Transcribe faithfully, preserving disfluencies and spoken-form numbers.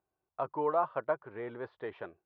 Akora Khattak railway station